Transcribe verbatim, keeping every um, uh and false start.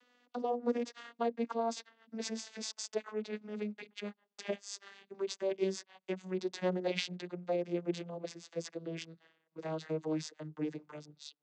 Along with it might be classed Missus Fisk's decorative moving picture tests, in which there is every determination to convey the original Missus Fisk illusion without her voice and breathing presence.